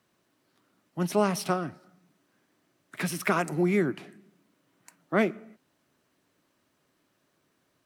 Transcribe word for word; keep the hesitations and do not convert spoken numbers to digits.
When's the last time? Because it's gotten weird, right?